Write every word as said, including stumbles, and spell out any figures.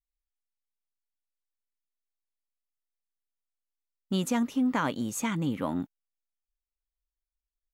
你将听到以下内容：